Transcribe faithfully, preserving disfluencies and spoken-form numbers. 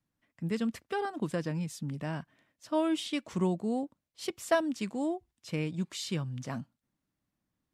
근데 좀 특별한 고사장이 있습니다. 서울시 구로구 십삼 지구 제육 시험장.